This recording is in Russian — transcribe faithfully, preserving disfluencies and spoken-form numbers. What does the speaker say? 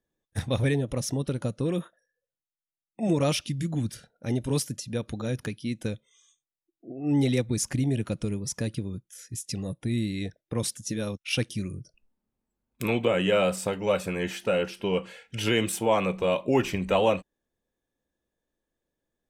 во время просмотра которых мурашки бегут, а не просто тебя пугают какие-то нелепые скримеры, которые выскакивают из темноты и просто тебя шокируют. Ну да, я согласен, я считаю, что Джеймс Ван это очень талантливый